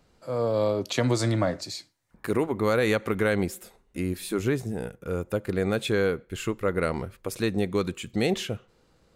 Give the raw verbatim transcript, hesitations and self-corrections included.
Чем вы занимаетесь? Грубо говоря, я программист. И всю жизнь так или иначе пишу программы. В последние годы чуть меньше.